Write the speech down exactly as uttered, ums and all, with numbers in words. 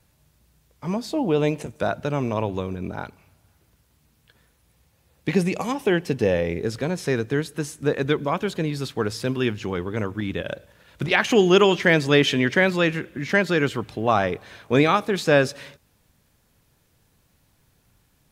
I'm also willing to bet that I'm not alone in that. Because the author today is going to say that there's this, the, the author is going to use this word assembly of joy. We're going to read it. But the actual literal translation, your, translator, your translators were polite. When the author says,